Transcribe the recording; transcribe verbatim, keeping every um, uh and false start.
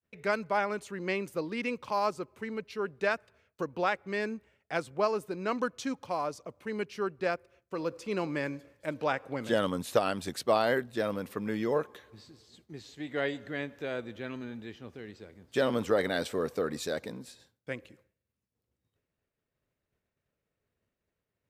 gun violence remains the leading cause of premature death for black men, as well as the number two cause of premature death for Latino men and black women. Gentleman's time's expired. Gentleman from New York. Mister Speaker, I grant uh, the gentleman an additional thirty seconds. Gentleman's recognized for thirty seconds. Thank you.